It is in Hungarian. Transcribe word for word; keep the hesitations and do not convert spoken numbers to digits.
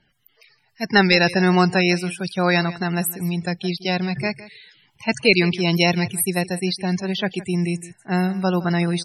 Hát nem véletlenül mondta Jézus, hogyha olyanok nem leszünk, mint a kisgyermekek. Hát kérjünk ilyen gyermeki szívet az Istentől, és akit indít valóban a jó